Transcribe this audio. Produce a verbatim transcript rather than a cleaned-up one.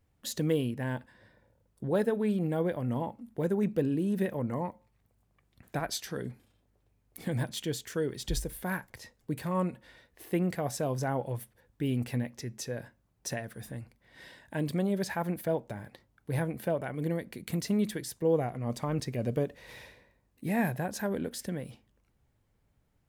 It's to me that whether we know it or not, whether we believe it or not, that's true. And that's just true. It's just a fact. We can't think ourselves out of being connected to, to everything. And many of us haven't felt that. We haven't felt that. And we're going to continue to explore that in our time together. But yeah, that's how it looks to me.